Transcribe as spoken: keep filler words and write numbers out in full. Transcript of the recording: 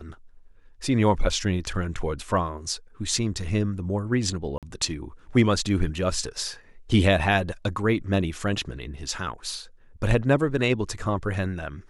Signor Pastrini turned towards Franz, who seemed to him the more reasonable of the two. We must do him justice. He had had a great many Frenchmen in his house, but had never been able to comprehend them